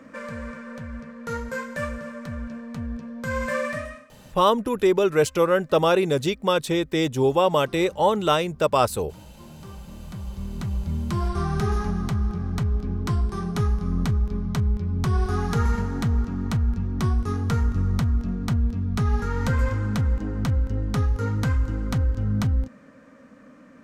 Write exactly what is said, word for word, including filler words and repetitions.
Farm two table restaurant તમારી નજીકમાં છે તે જોવા માટે ઓનલાઇન તપાસો.